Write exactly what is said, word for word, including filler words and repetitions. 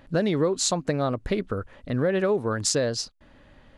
Then he wrote something on a paper and read it over and says,